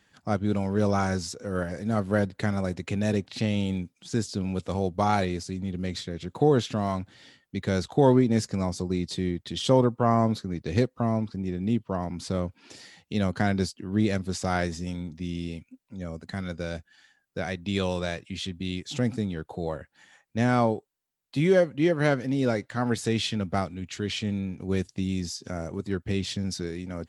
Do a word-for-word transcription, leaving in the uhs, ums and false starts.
a lot of people don't realize, or you know, I've read kind of like the kinetic chain system with the whole body. So you need to make sure that your core is strong, because core weakness can also lead to to shoulder problems, can lead to hip problems, can lead to knee problems. So, you know, kind of just re-emphasizing the, you know, the kind of the the ideal that you should be strengthening your core. Now, do you have do you ever have any like conversation about nutrition with these uh, with your patients? Uh, you know,